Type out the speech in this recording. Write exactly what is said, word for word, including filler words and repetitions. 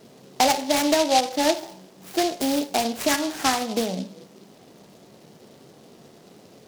Alexander Walters, Sun Yee and Chiang Hai Ding.